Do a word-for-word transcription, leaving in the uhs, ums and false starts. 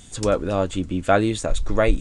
to work with R G B values. That's great.